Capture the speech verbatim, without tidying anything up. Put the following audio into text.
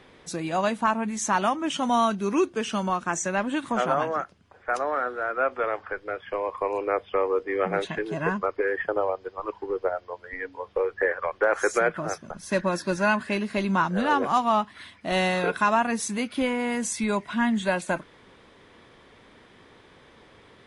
آقای فرهادی سلام به شما، درود به شما، خسته نباشید، خوش آمدید. سلام عرض ادب دارم خدمت شما خانم نصر آبادی و همچنین خدمت شنوندگان خوب برنامه بازار تهران. در خدمت هستم. سپاسگزارم، خیلی خیلی ممنونم. آقا خبر رسیده که سی و پنج درصد